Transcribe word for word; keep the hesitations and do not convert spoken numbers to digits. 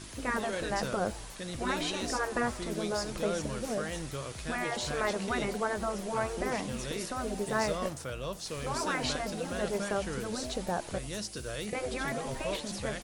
gathered from that book why she had gone back to the lone place in the woods, where she might have wedded one of those warring barons who sorely desired her, or why she had yielded herself to the witch of that place, and endured with patience her